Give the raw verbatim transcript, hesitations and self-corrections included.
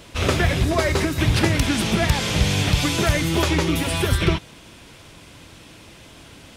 Make way, cause the king is back. We bang boogie through your system.